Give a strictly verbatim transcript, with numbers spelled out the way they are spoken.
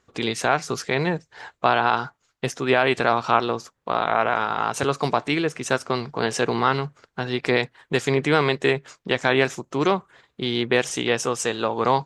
utilizar sus genes para estudiar y trabajarlos, para hacerlos compatibles quizás con, con el ser humano. Así que definitivamente viajaría al futuro y ver si eso se logró